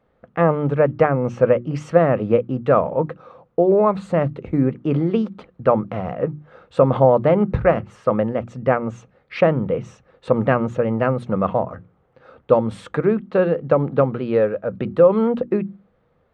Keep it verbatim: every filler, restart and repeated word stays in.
andra dansare i Sverige idag, oavsett hur elit de är, som har den press som en Let's Dance-kändis som dansar en dansnummer har. De skruter, de, de blir bedömd ut,